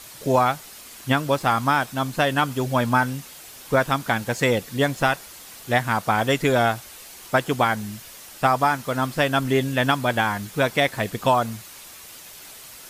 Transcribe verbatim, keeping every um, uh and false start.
ครัวยังบ่สามารถนำใช้น้ำอยู่ห้วยมันเพื่อทำการเกษตรเลี้ยงสัตว์และหาปลาได้เทื่อปัจจุบันชาวบ้านก็นำใช้น้ำลิ้นและน้ำบาดาลเพื่อแก้ไขไปก่อน